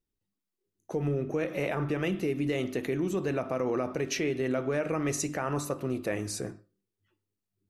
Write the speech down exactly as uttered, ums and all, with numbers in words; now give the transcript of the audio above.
Comunque è ampiamente evidente che l'uso della parola precede la guerra messicano-statunitense.